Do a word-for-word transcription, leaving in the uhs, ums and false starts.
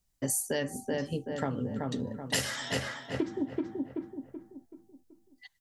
The, the, he probably, probably, probably.